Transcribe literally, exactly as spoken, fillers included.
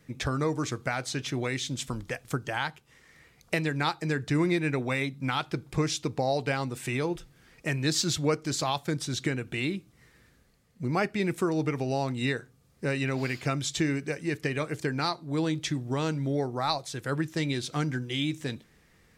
turnovers or bad situations from for Dak, and they're not, and they're doing it in a way not to push the ball down the field. And this is what this offense is going to be. We might be in for a little bit of a long year. Uh, you know, when it comes to if they don't, if they're not willing to run more routes, if everything is underneath and